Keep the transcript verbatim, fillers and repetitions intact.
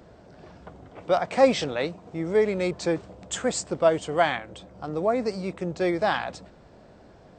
But occasionally you really need to twist the boat around, and the way that you can do that